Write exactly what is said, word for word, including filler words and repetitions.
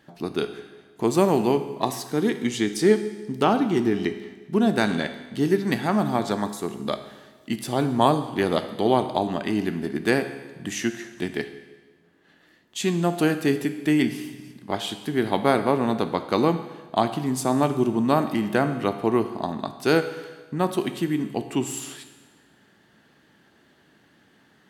Kozanoğlu asgari ücreti dar gelirli. Bu nedenle gelirini hemen harcamak zorunda. İthal mal ya da dolar alma eğilimleri de düşük dedi. Çin NATO'ya tehdit değil başlıklı bir haber var, ona da bakalım. Akil İnsanlar grubundan İldem raporu anlattı. NATO iki bin otuz